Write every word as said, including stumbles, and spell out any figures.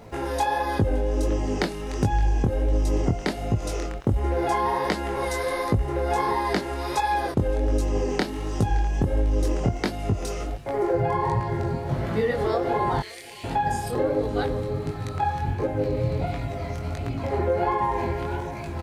Beautiful woman. A soul woman.